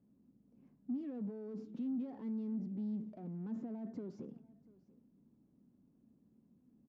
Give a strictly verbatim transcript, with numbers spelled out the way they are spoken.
Mirabeau's ginger onions beef and masala thosai.